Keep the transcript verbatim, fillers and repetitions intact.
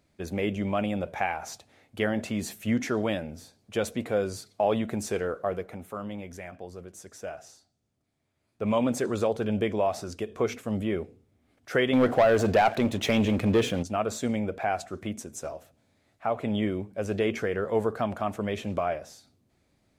has made you money in the past guarantees future wins just because all you consider are the confirming examples of its success. The moments it resulted in big losses get pushed from view. Trading requires adapting to changing conditions, not assuming the past repeats itself. How can you, as a day trader, overcome confirmation bias?